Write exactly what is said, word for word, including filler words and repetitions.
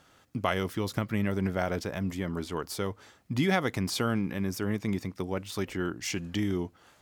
biofuels company in Northern Nevada to M G M Resorts. So do you have a concern, and is there anything you think the legislature should do